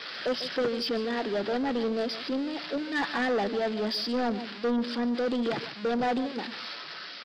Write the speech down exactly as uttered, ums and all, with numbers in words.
Expedicionaria de Marines tiene una ala de aviación de infantería de marina.